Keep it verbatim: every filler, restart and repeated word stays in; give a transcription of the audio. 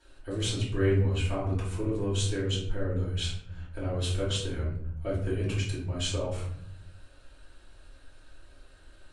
Ever since Braden was found at the foot of those stairs in Paradise, and I was fetched to him, I've been interested myself.